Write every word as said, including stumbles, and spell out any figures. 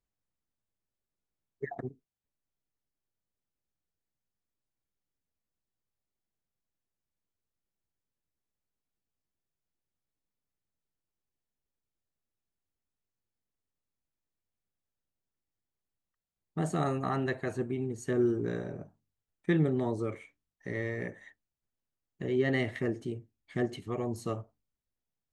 مثلا عندك على سبيل المثال آه، فيلم الناظر، آه، يانا يا خالتي، خالتي فرنسا،